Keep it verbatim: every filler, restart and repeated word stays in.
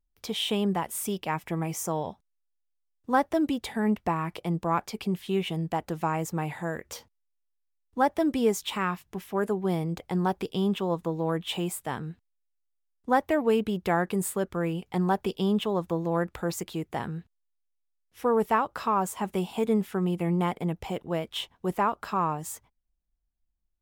to shame that seek after my soul. Let them be turned back and brought to confusion that devise my hurt. Let them be as chaff before the wind, and let the angel of the Lord chase them. Let their way be dark and slippery, and let the angel of the Lord persecute them. For without cause have they hidden for me their net in a pit which, without cause,